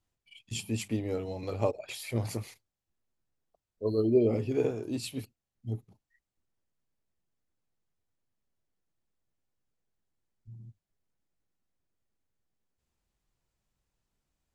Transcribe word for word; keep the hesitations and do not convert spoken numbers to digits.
Hiç, hiç bilmiyorum onları. Hala hiç duymadım. Olabilir belki de hiçbir yok.